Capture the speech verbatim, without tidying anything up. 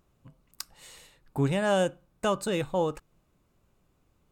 古天乐到最后